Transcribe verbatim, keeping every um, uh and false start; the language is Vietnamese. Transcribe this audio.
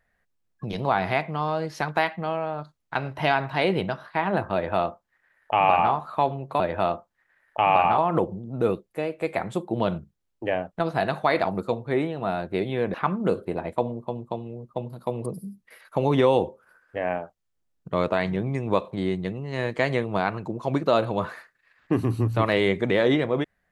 những bài hát nó sáng tác nó, anh theo anh thấy thì nó khá là hời hợt, và nó À, không có hời hợt, và à, nó đụng được cái cái cảm xúc của mình. dạ, Nó có thể nó khuấy động được không khí, nhưng mà kiểu như thấm được thì lại không không không không không không có vô. dạ. Rồi toàn những nhân vật gì, những ờ, cá nhân mà anh cũng không biết tên không à. Sau này cứ để ý là mới biết.